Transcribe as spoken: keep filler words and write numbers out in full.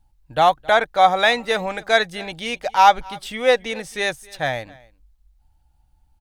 Doctor कहलनि जे हुनकर जिनगीक आब किछुए दिन शेष छनि।